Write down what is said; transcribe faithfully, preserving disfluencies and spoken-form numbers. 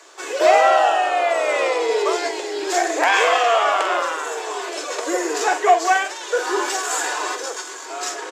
Let's go, Wes!